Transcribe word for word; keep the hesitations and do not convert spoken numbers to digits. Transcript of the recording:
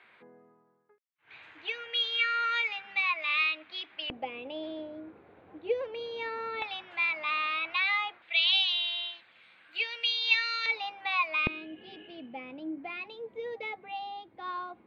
Give me all in my land, keep it burning. Give me all in my land, I pray. Give me all in my land, keep it burning, burning to the break of